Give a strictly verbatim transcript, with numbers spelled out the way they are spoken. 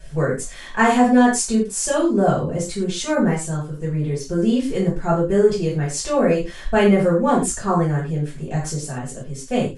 Words. I have not stooped so low as to assure myself of the reader's belief in the probability of my story by never once calling on him for the exercise of his faith.